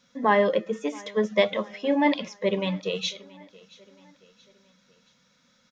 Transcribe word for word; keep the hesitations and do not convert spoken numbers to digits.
bioethicist was that of human experimentation.